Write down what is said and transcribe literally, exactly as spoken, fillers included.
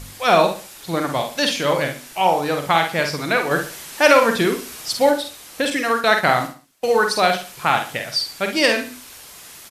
Well, to learn about this show and all the other podcasts on the network, head over to sportshistorynetwork.com forward slash podcasts. Again,